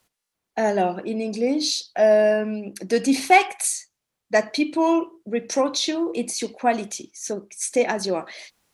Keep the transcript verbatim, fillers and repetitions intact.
Alors, in English, um, the defects that people reproach you, it's your quality. So stay as you are.